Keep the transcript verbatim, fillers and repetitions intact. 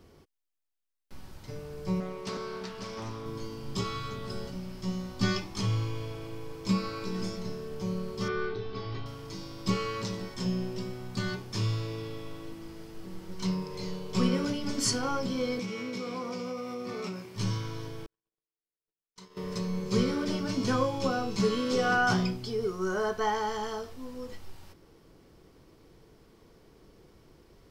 Talk anymore. We don't even know what we argue about.